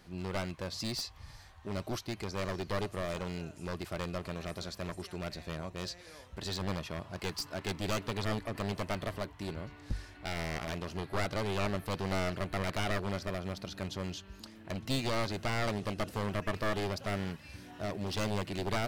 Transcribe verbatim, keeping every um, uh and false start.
noranta-sis un acústic que es deia l'Auditori, però era un, molt diferent del que nosaltres estem acostumats a fer, no? Que és precisament això, aquest, aquest directe que és el, el que hem intentat reflectir, no? Uh, l'any dos mil quatre diguem, hem fet una rampant la cara algunes de les nostres cançons antigues i tal, hem intentat fer un repertori bastant uh, homogeni i equilibrat,